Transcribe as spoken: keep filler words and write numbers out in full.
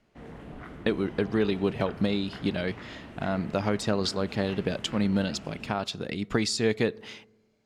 It, w it really would help me, you know. Um, the hotel is located about twenty minutes by car to the Ypres circuit.